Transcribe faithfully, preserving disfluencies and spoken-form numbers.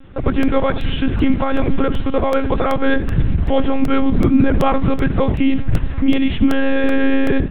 podziękować wszystkim paniom, które przygotowały potrawy. Poziom był bardzo wysoki. Mieliśmy